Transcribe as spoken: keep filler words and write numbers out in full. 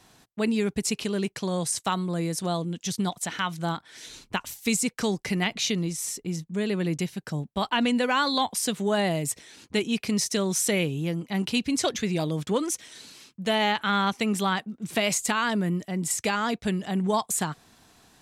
when you're a particularly close family as well, just not to have that that physical connection is is really, really difficult. But I mean, there are lots of ways that you can still see and, and keep in touch with your loved ones. There are things like FaceTime and, and Skype and, and WhatsApp.